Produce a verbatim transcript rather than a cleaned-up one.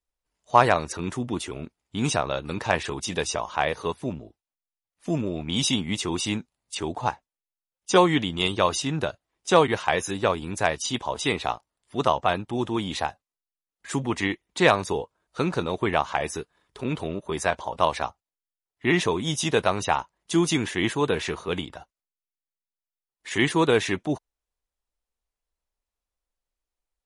花样层出不穷，影响了能看手机的小孩和父母。父母迷信于求新求快，教育理念要新的，教育孩子要赢在起跑线上，辅导班多多益善。殊不知这样做很可能会让孩子统统毁在跑道上。人手一机的当下，究竟谁说的是合理的？谁说的是不